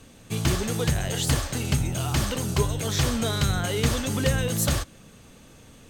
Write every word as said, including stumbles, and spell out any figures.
И влюбляешься ты, а в другого жена, и влюбляются